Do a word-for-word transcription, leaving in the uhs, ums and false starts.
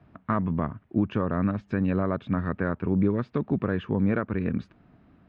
Abba. Учора на сцені лялачного театру у Білостоку пройшло мероприємство.